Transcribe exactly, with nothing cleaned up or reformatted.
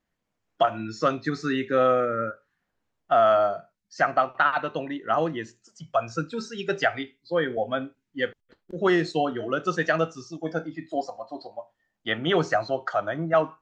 本身就是一个呃相当大的动力，然后也自己本身就是一个奖励，所以我们也不会说有了这些这样的知识会特地去做什么做什么，也没有想说可能要